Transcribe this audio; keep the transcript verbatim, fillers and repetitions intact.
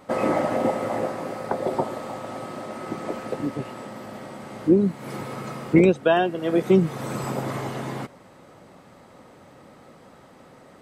Okay. Bring, bring his bag and everything.